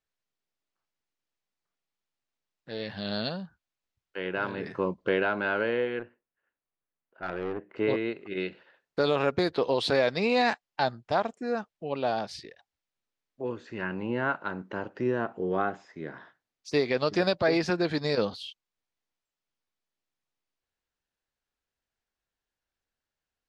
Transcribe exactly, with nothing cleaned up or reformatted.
Ajá. Espérame, Dale. co- espérame, a ver, a ver O- qué. eh, Te lo repito, Oceanía, Antártida o la Asia. Oceanía, Antártida o Asia. Sí, que no tiene países definidos.